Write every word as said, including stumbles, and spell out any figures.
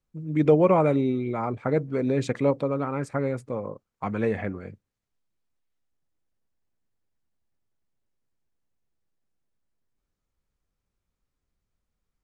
بيدوروا على ال... على الحاجات اللي هي شكلها وبتاع ده. لا انا عايز حاجه يا اسطى عمليه حلوه يعني.